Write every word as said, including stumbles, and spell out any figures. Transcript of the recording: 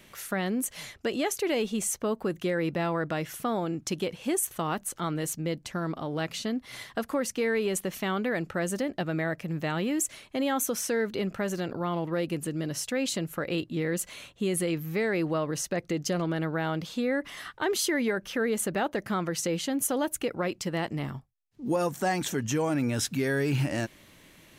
friends. But yesterday he spoke with Gary Bauer by phone to get his thoughts on this midterm election. Of course, Gary is the founder and president of American Values, and he also served in President Ronald Reagan's administration for eight years. He is a very well-respected gentleman around here. I'm sure you're curious about their conversation, so let's get right to that now. Well, thanks for joining us, Gary. And